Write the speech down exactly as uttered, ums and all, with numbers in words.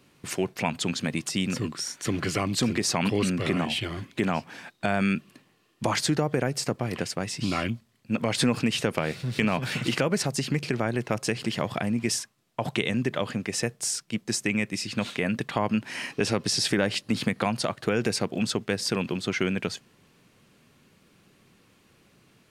Fortpflanzungsmedizin. Zum, zum gesamten, zum gesamten genau, ja. genau. Ähm, warst du da bereits dabei? Das weiß ich. Nein. Warst du noch nicht dabei? Genau. Ich glaube, es hat sich mittlerweile tatsächlich auch einiges auch geändert. Auch im Gesetz gibt es Dinge, die sich noch geändert haben. Deshalb ist es vielleicht nicht mehr ganz aktuell. Deshalb umso besser und umso schöner, dass